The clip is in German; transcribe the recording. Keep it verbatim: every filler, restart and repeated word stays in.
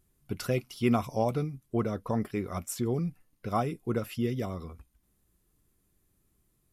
beträgt je nach Orden oder Kongregation drei oder vier Jahre.